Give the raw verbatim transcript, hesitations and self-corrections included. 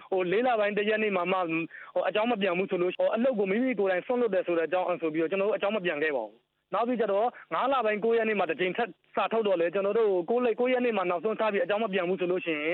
ဟိုလေးလပိုင်းတစ်ရက်နေ့မှာမှဟိုအကြောင်းမပြန်ဘူးဆိုလို့ဟိုအလုပ်ကိုမိမိကိုယ်တိုင်ဆွန့်လွတ်တယ်ဆိုတဲ့အကြောင်းဆိုပြီးတော့ကျွန်တော်တို့အကြောင်းမပြန်ခဲ့ပါဘူးနောက်ပြီးကြတော့ငါးလပိုင်းကိုးရက်နေ့မှာတစ်ချိန်ထပ်စာထုတ်တော့လေကျွန်တော်တို့ကိုးရက်ကိုးရက်နေ့မှာနောက်ဆုံးထားပြီးအကြောင်းမပြန်ဘူးဆိုလို့ရှိရင်